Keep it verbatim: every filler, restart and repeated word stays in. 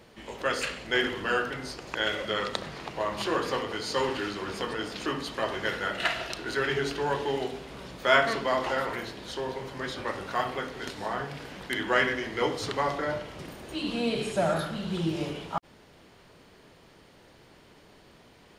oppressed Native Americans, and uh, well, I'm sure some of his soldiers or some of his troops probably had that. Is there any historical facts about that, or any historical information about the conflict in his mind? Did he write any notes about that? He did, sir. He did.